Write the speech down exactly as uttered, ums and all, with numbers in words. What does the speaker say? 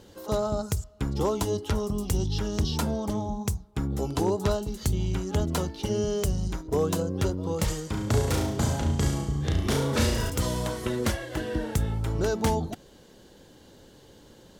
فقط جای تو روی چشمونو اونگو ولی خیرت تا که باید به پایت بارم